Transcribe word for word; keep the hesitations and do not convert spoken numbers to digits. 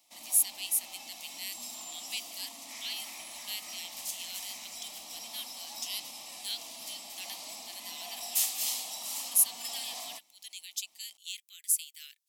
சபை சந்தித்த பின்னர் அம்பேத்கர் ஆயிரத்தி தொள்ளாயிரத்தி ஐம்பத்தி ஆறு அக்டோபர் பதினான்கு அன்று நாக்பூரில் தனக்கும் தனது ஆதரவாளர்களுக்கும் ஒரு சம்பிரதாயமான பொது நிகழ்ச்சிக்கு ஏற்பாடு செய்தார்.